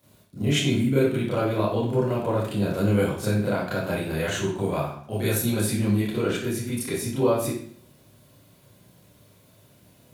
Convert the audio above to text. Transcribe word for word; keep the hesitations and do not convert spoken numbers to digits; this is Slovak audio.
Dnešný výber pripravila odborná poradkyňa daňového centra Katarína Jašurková. Objasníme si v ňom niektoré špecifické situácie